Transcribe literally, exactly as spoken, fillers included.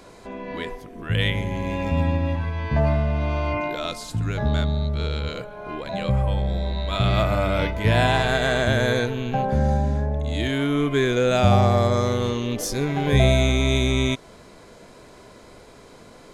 with rain. Just remember when you're home again, you belong to me.